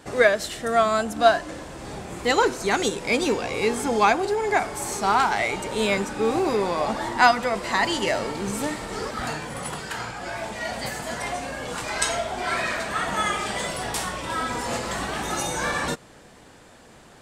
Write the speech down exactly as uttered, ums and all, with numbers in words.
restaurants, but they look yummy anyways. Why would you want to go outside? And ooh, outdoor patios.